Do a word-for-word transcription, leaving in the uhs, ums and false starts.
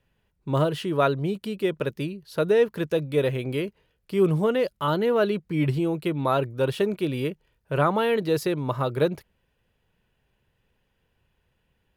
महर्षि वाल्मीकि के प्रति सदैव कृतज्ञ रहेंगे कि उन्होंने आने वाली पीढ़ियों के मार्गदर्शन के लिए रामायण जैसे महाग्रंथ